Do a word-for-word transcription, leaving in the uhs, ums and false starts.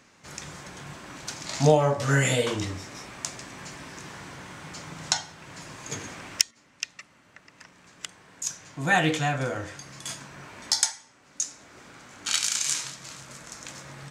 More brains. Very clever.